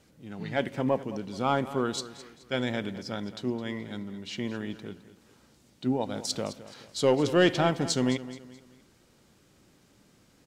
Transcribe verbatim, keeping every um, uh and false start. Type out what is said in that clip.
You know, we had to come up with the design first, then they had to design the tooling and the machinery to do all that stuff. So it was very time consuming.